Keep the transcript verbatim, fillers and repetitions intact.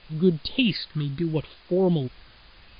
Good taste may do what formal